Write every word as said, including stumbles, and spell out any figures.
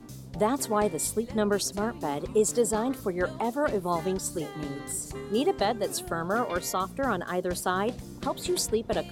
That's why the Sleep Number Smart Bed is designed for your ever-evolving sleep needs. Need a bed that's firmer or softer on either side? Helps you sleep at a